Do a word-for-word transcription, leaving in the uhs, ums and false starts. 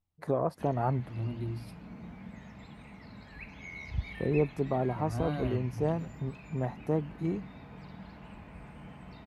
فكرة أصلا عنده الإنجليزي. فهي بتبقى على حسب تمام. الإنسان م- محتاج إيه